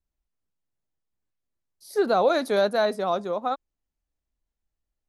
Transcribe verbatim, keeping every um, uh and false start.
是的，我也觉得在一起好久，好像